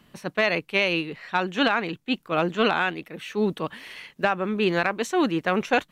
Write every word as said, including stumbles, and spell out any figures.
sapere che Al Giolani, il piccolo Al Giolani, cresciuto da bambino in Arabia Saudita, a un certo